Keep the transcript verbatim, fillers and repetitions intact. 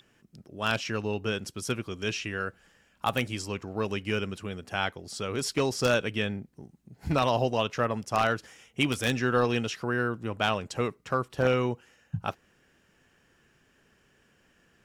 last year a little bit, and specifically this year, I think he's looked really good in between the tackles. So his skill set, again, not a whole lot of tread on the tires. He was injured early in his career, you know, battling to- turf toe. I